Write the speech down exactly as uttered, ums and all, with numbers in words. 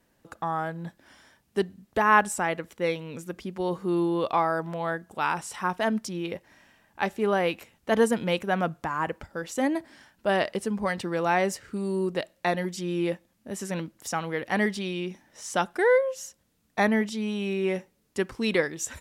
on the bad side of things, the people who are more glass half empty, I feel like that doesn't make them a bad person, but it's important to realize who the energy, this is going to sound weird, energy suckers, energy depleters